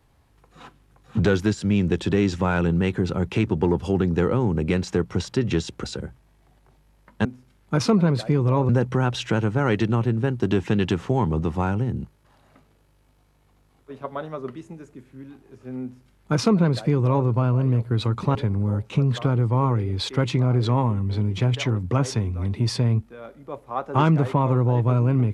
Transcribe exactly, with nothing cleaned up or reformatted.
Does this mean that today's violin makers are capable of holding their own against their prestigious predecessor? And I sometimes feel that all the that perhaps Stradivari did not invent the definitive form of the violin. I sometimes feel that all the violin makers are Clinton, where King Stradivari is stretching out his arms in a gesture of blessing, and he's saying, "I'm the father of all violin makers."